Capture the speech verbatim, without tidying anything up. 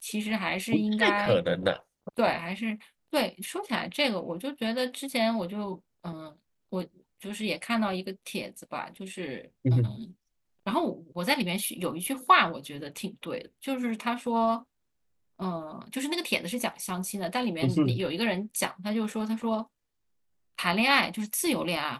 其实还是应该可能的。对，还是对。说起来这个，我就觉得之前我就嗯，我就是也看到一个帖子吧，就是嗯，然后我我在里面有一句话，我觉得挺对的，就是他说。嗯，就是那个帖子是讲相亲的，但里面有一个人讲，他就说，他说谈恋爱就是自由恋爱